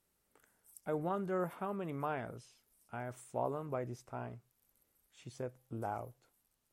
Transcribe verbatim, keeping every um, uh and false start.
I wonder how many miles I've fallen by this time, she said aloud.